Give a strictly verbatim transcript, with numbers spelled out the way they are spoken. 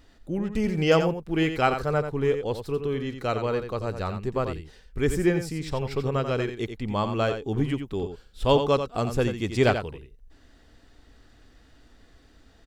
কুলটির নিয়ামতপুরে কারখানা খুলে অস্ত্র তৈরির কারবারের কথা জানতে পারে প্রেসিডেন্সি সংশোধনাগারের একটি মামলায় অভিযুক্ত শওকত আনসারীকে জেরা করে।